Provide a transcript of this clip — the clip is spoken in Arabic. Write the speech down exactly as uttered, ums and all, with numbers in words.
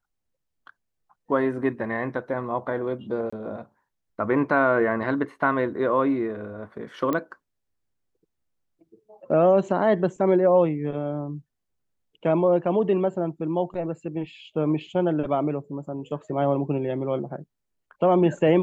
كويس جدا، يعني انت بتعمل مواقع الويب. طب انت يعني هل بتستعمل الاي اي في في شغلك؟ آه ساعات بستعمل اي اي كم- كموديل مثلا في الموقع، بس مش مش انا اللي بعمله، في مثلا شخص معايا ولا ممكن اللي يعمله ولا حاجه. طبعا بنستعين